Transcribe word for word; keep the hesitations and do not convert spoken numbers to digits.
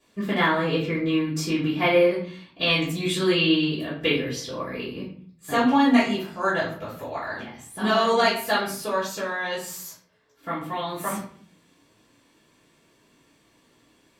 Finale if you're new to Beheaded, and it's usually a bigger story. Someone like, that you've heard of before. Yes. No, like some sorceress from France. From